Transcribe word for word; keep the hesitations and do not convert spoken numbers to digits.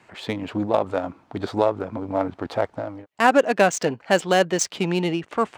Our seniors, we love them. We just love them. We wanted to protect them. Abbott Augustine has led this community for